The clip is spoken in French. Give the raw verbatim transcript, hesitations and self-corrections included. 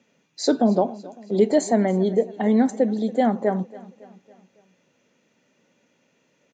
Cependant, l'État samanide a une instabilité interne.